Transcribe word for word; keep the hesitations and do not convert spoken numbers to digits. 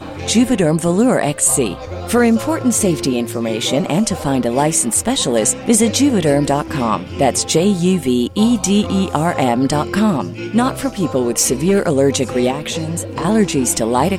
Juvederm Volure X C. For important safety information and to find a licensed specialist, visit Juvederm dot com. That's J U V E D E R M dot com. Not for people with severe allergic reactions, allergies to light